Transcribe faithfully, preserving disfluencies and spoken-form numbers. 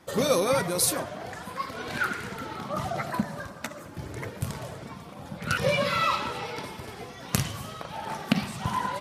Ouais, ouais, bien sûr.